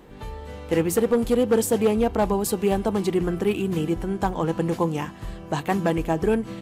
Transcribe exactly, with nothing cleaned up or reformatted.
Tidak bisa dipungkiri bersedianya Prabowo Subianto menjadi menteri ini ditentang oleh pendukungnya. Bahkan Bani Kadrun